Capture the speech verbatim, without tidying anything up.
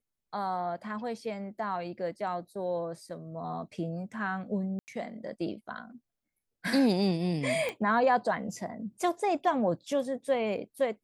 呃，他会先到一个叫做什么平汤温泉的地方，嗯嗯嗯，然后要转乘，就这一段我就是最最